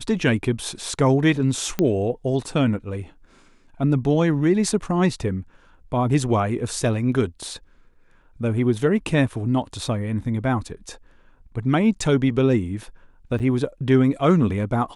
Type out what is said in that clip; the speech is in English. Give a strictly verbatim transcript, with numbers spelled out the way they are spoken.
Mister Jacobs scolded and swore alternately, and the boy really surprised him by his way of selling goods, though he was very careful not to say anything about it, but made Toby believe that he was doing only about